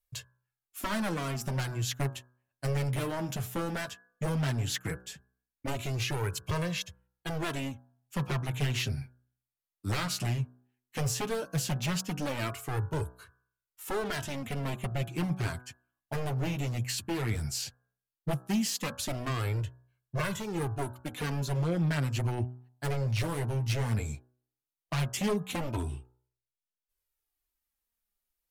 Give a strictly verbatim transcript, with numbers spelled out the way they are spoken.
finalize the manuscript, and then go on to format your manuscript, making sure it's polished and ready for publication. Lastly, consider a suggested layout for a book. Formatting can make a big impact on the reading experience. With these steps in mind, writing your book becomes a more manageable and enjoyable journey. By Teal Kimball.